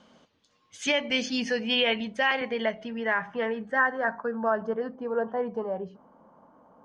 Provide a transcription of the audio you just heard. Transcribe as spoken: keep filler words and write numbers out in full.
Si è deciso di realizzare delle attività finalizzate a coinvolgere tutti i volontari generici.